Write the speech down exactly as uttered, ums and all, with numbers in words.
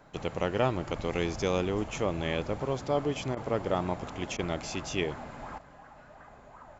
Это программы, которые сделали ученые. Это просто обычная программа, подключена к сети.